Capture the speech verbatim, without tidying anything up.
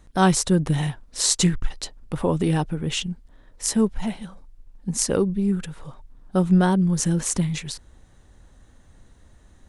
I stood there, stupid, before the apparition, so pale and so beautiful, of Mademoiselle Stangerson.